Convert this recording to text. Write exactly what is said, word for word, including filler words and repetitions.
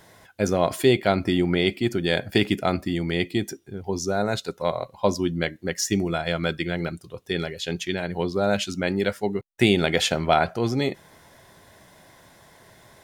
Ez a fake until you make it, ugye fake it until you make it hozzáállás, tehát a hazudj meg, meg szimulálja, ameddig meg nem tudod ténylegesen csinálni hozzáállás, ez mennyire fog ténylegesen változni.